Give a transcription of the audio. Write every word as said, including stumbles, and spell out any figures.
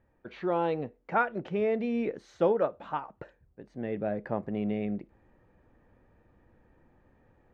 We're trying cotton candy soda pop. It's made by a company named